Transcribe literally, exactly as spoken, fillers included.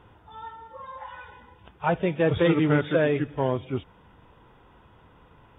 I think that baby would say, you pause just